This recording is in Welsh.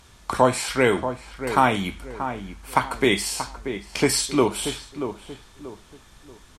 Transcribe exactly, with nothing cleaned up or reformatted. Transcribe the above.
croesryw, caib, ffacbys, clustlws.